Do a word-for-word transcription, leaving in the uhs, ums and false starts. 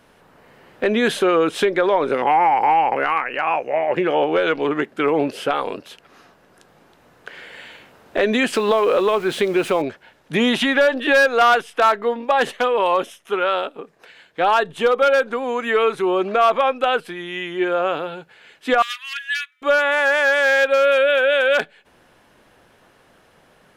and used to sing along, saying, oh, oh, yeah, yeah, oh, you know, whatever, make their own sounds. And they used to love, love to sing the song, Dici d'Angela sta con bacia vostra, caccia per Durio su una fantasia, siamo bene.